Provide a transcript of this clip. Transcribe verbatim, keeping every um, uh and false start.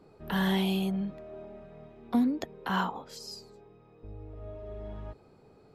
ein und aus.